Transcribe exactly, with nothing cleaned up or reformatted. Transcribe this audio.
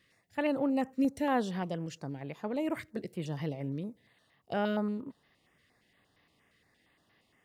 خلينا نقول نتاج هذا المجتمع اللي حوالي، رحت بالاتجاه العلمي.